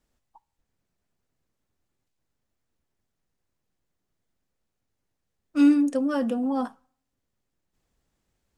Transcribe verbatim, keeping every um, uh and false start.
Ừ, đúng rồi, đúng rồi.